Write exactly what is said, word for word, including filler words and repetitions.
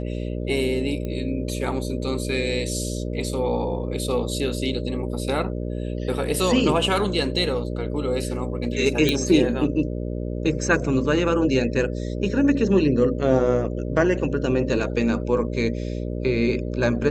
Eh, di- llegamos entonces, eso, eso sí o sí lo tenemos que hacer. Eso nos va a Sí, llevar un día entero, calculo eso, ¿no? Porque entre que eh, eh, salimos y sí, eso. y- y- exacto, nos va a llevar un día entero. Y créeme que es muy lindo, ah, vale completamente la pena porque eh, la empresa